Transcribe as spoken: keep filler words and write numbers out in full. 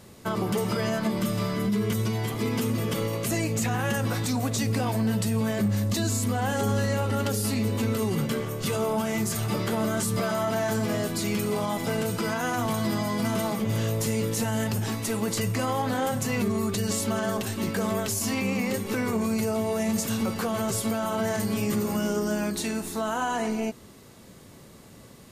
Take time, do what you're gonna do, and just smile, you're gonna see through. Your wings are gonna sprout and lift you off the ground. Oh no, take time, do what you're gonna do, just smile, you're gonna see it through. Your wings are gonna sprout and you will learn to fly.